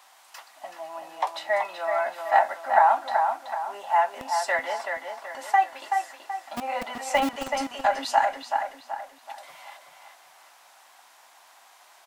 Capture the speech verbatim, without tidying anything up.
And then when you turn your fabric around, we have inserted the side piece. And you're going to do the same thing to the other side.